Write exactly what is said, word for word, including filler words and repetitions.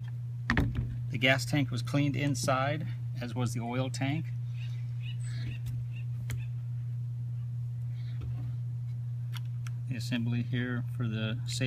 The gas tank was cleaned inside, as was the oil tank. The assembly here for the safety